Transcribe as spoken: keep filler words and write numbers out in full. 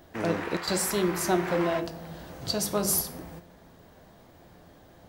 But it just seemed something that just was